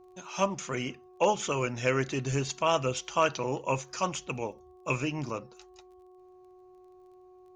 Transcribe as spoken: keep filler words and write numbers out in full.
Humphrey also inherited his father's title of Constable of England.